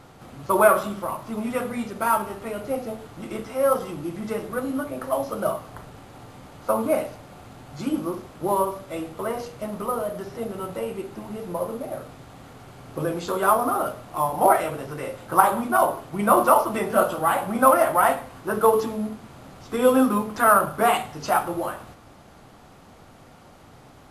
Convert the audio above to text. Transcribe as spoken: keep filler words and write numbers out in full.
So where was she from? See, when you just read your Bible, just pay attention, it tells you if you're just really looking close enough. So yes, Jesus was a flesh and blood descendant of David through his mother Mary. But let me show y'all another, uh, more evidence of that. Because like we know, we know Joseph didn't touch her, right? We know that, right? Let's go to, still in Luke, turn back to chapter one.